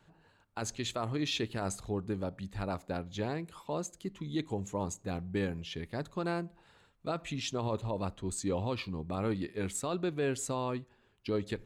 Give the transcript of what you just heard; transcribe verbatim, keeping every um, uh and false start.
از کشورهای شکست خورده و بی‌طرف در جنگ خواست که توی یک کنفرانس در برن شرکت کنند و پیشنهادها و توصیه‌هاشون رو برای ارسال به ورسای، جایی که